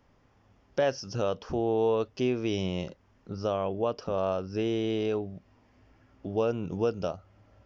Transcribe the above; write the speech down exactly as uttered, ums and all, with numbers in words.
best to giving the water they want.